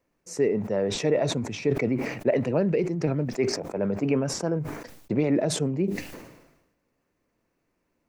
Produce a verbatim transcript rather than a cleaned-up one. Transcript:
بس انت شاري اسهم في الشركه دي، لا انت كمان بقيت انت كمان بتكسب. فلما تيجي مثلا تبيع الاسهم دي